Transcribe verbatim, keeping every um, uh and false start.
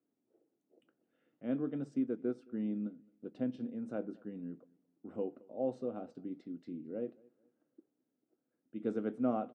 And we're going to see that this green, the tension inside this green rope also has to be two T, right? Because if it's not,